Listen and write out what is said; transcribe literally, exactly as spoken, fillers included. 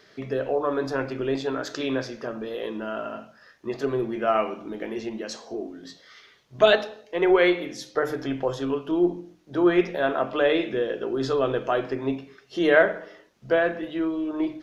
with the ornaments and articulation as clean as it can be in uh, an instrument without mechanism, just holes. But anyway, it's perfectly possible to do it and apply the, the whistle and the pipe technique here, but you need